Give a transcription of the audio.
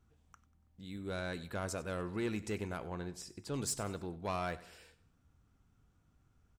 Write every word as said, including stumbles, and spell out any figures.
You uh, you guys out there are really digging that one, and it's it's understandable why.